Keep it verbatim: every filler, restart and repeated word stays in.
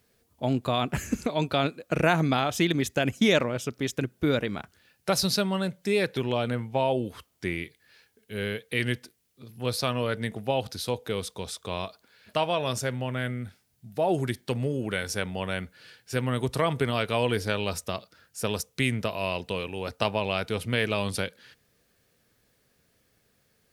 onkaan, onkaan rähmää silmistään hieroessa pistänyt pyörimään. Tässä on semmoinen tietynlainen vauhti, öö, ei nyt voi sanoa, että niinku vauhtisokeus, koska tavallaan semmoinen vauhdittomuuden semmoinen, semmoinen kun Trumpin aika oli sellaista, sellaista pinta-aaltoilua, että tavallaan, että jos meillä on se